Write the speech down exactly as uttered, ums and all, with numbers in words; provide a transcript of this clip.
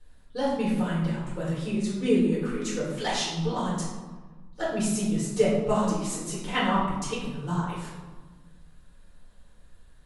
Let me find out whether he is really a creature of flesh and blood. Let me see his dead body, since he cannot be taken alive.